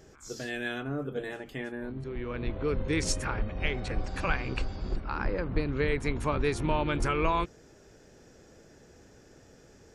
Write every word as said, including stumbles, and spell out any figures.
The banana, the banana cannon. Do you any good this time, Agent Clank? I have been waiting for this moment a long...